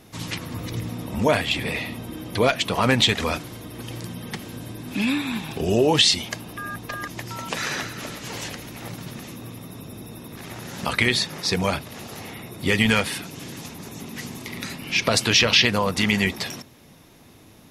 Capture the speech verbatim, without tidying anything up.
Moi, j'y vais. Toi, je te ramène chez toi. Mmh. Oh, si. Marcus, c'est moi. Il y a du neuf. Je passe te chercher dans dix minutes.